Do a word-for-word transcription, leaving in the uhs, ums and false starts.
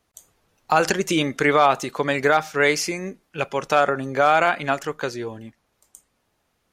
Altri team privati come il Graf Racing la portarono in gara in altre occasioni.